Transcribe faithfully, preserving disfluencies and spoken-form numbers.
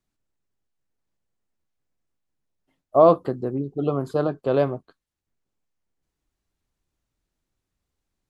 اه الكدابين كل من سالك كلامك.